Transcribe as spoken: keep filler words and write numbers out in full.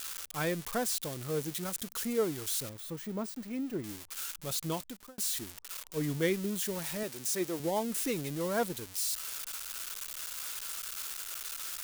I impressed on her that you have to clear yourself, so she mustn't hinder you, must not depress you, or you may lose your head and say the wrong thing in your evidence.